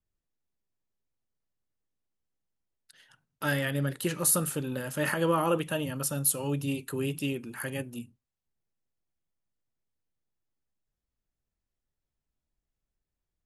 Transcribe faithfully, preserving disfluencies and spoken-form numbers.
آه يعني مالكيش اصلا في ال... في اي حاجه بقى عربي تانية، مثلا سعودي كويتي الحاجات دي؟